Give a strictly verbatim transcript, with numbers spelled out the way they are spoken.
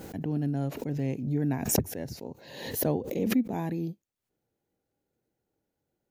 not doing enough or that you're not successful. So everybody